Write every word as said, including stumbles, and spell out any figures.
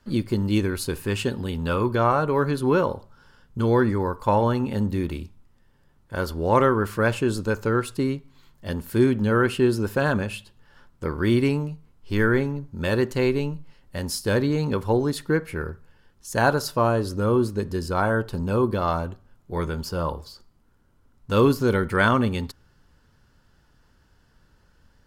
You can neither sufficiently know God or His will, nor your calling and duty. As water refreshes the thirsty, and food nourishes the famished, the reading, hearing, meditating, and studying of Holy Scripture satisfies those that desire to know God or themselves. Those that are drowning in